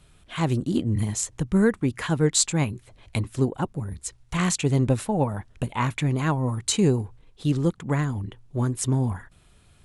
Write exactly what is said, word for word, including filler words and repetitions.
Having eaten this, the bird recovered strength and flew upwards faster than before, but after an hour or two, he looked round once more.